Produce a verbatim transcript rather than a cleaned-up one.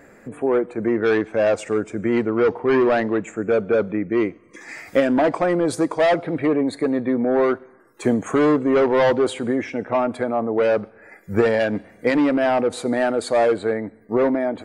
for it to be very fast or to be the real query language for DubDubDB. And my claim is that cloud computing is going to do more to improve the overall distribution of content on the web than any amount of semanticizing, romanticizing,